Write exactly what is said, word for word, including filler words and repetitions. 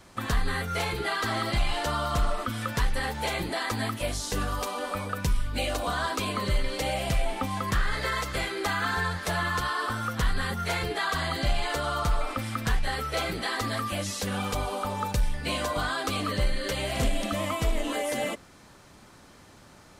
Anatenda leo, atatenda na kesho, ni wa milele. Anatendaka, anatenda leo, atatenda na kesho, ni wa milele.